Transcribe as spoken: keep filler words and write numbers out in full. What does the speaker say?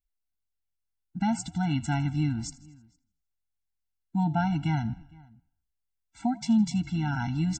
Best blades I have used. Will buy again. fourteen T P I used